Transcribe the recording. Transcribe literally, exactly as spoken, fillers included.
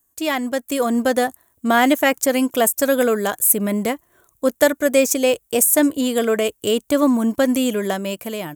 നൂറ്റിഅൻപത്തിഒൻപത് manufacturing ക്ലസ്റ്ററുകളുള്ള cement, ഉത്തർപ്രദേശിലെ എസ്എംഇകളുടെ ഏറ്റവും മുൻപന്തിയിലുള്ള മേഖലയാണ്.